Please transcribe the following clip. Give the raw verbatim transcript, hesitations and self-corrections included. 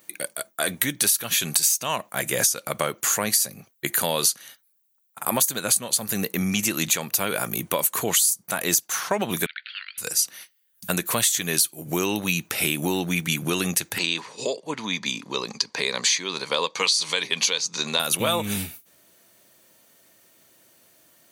a good discussion to start, I guess, about pricing, because I must admit that's not something that immediately jumped out at me, but of course that is probably going to be part of this. And the question is, will we pay? Will we be willing to pay? What would we be willing to pay? And I'm sure the developers are very interested in that as well. Mm.